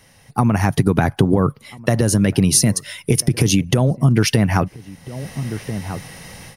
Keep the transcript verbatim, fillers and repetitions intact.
I'm going to have to go back to work. That doesn't make any sense. It's because you don't understand how.